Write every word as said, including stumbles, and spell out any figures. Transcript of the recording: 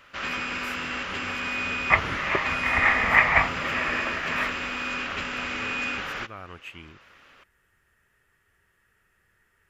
Vánoční.